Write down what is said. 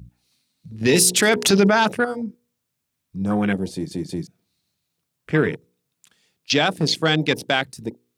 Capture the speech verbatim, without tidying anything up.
This trip to the bathroom, no one ever sees, sees, sees. Period. Jeff, his friend, gets back to the